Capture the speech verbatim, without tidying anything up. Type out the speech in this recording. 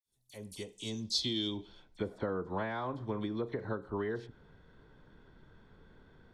and get into the third round. When we look at her career,